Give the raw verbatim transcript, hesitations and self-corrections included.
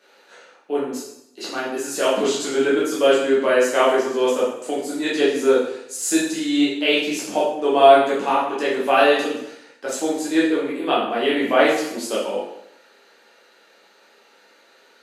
Und ich meine, es ist ja auch Push to the Limit zum Beispiel bei Scarface und sowas, da funktioniert ja diese City-achtziger-Pop-Nummer gepaart mit der Gewalt und das funktioniert irgendwie immer. Miami Vice fußt darauf.